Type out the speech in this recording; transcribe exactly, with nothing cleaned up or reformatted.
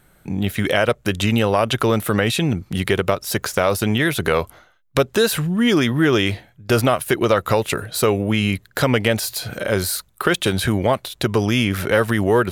If you add up the genealogical information, you get about six thousand years ago. But this really, really does not fit with our culture. So we come against, as Christians who want to believe every word